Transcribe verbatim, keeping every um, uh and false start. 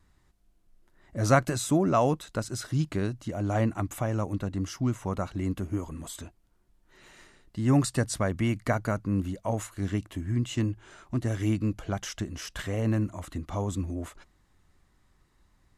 Er sagte es so laut, dass es Rike, die allein am Pfeiler unter dem Schulvordach lehnte, hören musste. Die Jungs der zwei B gackerten wie aufgeregte Hühnchen und der Regen platschte in Strähnen auf den Pausenhof,